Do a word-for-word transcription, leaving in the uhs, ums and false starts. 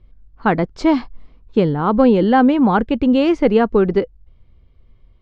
அடச்சே, என் லாபம் எல்லாமே மார்க்கெட்டிங்கே சரியா போயிடுது.